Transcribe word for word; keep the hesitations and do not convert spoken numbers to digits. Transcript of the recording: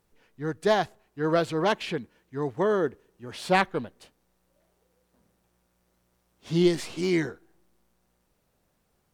Your death, your resurrection, your word, your sacrament. He is here.